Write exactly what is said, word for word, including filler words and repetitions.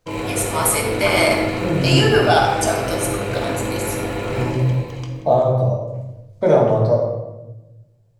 に済ませて、で夜はちゃんとつく感じです。あ、なんか、普段なんか、